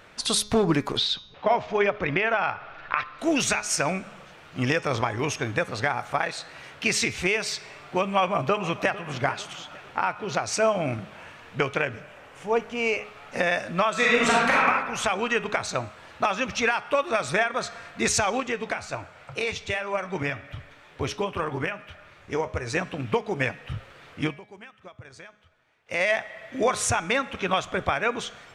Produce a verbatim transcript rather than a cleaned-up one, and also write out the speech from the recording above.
Estes públicos. Qual foi a primeira acusação, em letras maiúsculas, em letras garrafais, que se fez quando nós mandamos o teto dos gastos? A acusação, Beltrame, foi que é, nós iríamos acabar com saúde e educação. Nós íamos tirar todas as verbas de saúde e educação. Este era o argumento. Pois contra o argumento, eu apresento um documento. E o documento que eu apresento é o orçamento que nós preparamos